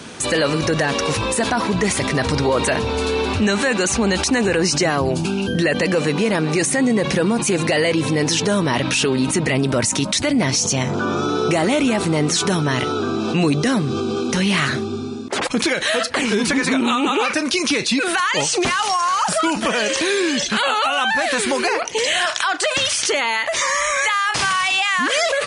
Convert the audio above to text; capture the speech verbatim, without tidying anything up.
stylowych dodatków, zapachu desek na podłodze, nowego słonecznego rozdziału. Dlatego wybieram wiosenne promocje w Galerii Wnętrz Domar przy ulicy Braniborskiej czternaście. Galeria Wnętrz Domar. Mój dom to ja. Czekaj, czekaj, czekaj. A, a ten kinkiecik? Wal śmiało! Super! A, a lampę też mogę? Oczywiście! Dawaj!